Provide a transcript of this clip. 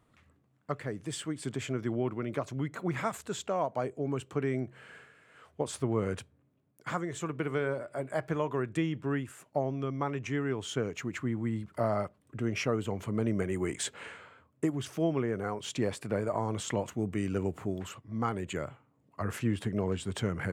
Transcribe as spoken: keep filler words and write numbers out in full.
Okay, this week's edition of the award-winning Gutter. We we have to start by almost putting, what's the word? Having a sort of bit of a, an epilogue or a debrief on the managerial search, which we we uh, doing shows on for many, many weeks. It was formally announced yesterday that Arne Slot will be Liverpool's manager. I refuse to acknowledge the term head